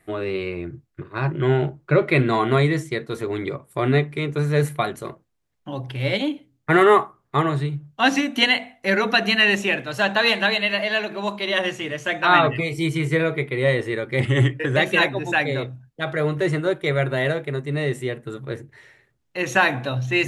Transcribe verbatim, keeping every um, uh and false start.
como de mar, no, creo que no, no hay desierto según yo. Pone que entonces es falso. Ok. Ah, no, no, ah, no, sí. Oh, sí, tiene, Europa tiene desierto. O sea, está bien, está bien, era, era lo que vos querías decir, Ah, ok, exactamente. sí, sí, sí, es lo que quería decir, ok. E- Pensaba que era Exacto, como exacto. que la pregunta diciendo que verdadero que no tiene desiertos, pues. Exacto, sí,